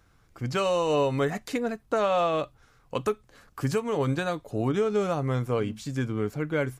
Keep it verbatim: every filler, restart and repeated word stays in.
그 점을 해킹을 했다. 어떤 그 점을 언제나 고려를 하면서 입시 제도를 설계할